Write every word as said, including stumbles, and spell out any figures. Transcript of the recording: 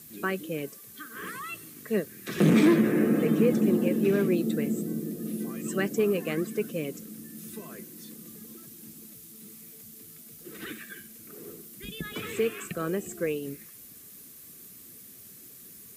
Bye, kid. Cook. The kid can give you a retwist. Sweating against a kid. Six gonna scream.